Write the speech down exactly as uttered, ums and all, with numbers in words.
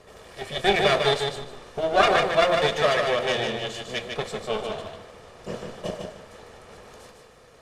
if you think about this, well, why would, why would they try to go ahead and just make, put some photos on?